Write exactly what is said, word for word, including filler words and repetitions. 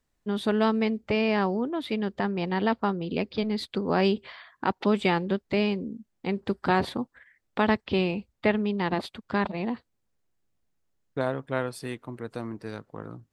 no solamente a uno, sino también a la familia quien estuvo ahí apoyándote en, en tu caso para que terminaras tu carrera. Claro, claro, sí, completamente de acuerdo.